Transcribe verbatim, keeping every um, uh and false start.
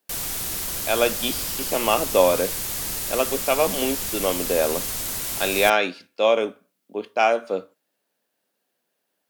Ela disse se chamar Dora. Ela gostava muito do nome dela. Aliás, Dora gostava